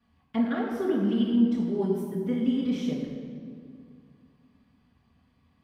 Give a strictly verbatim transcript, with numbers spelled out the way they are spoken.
And I'm sort of leading towards the leadership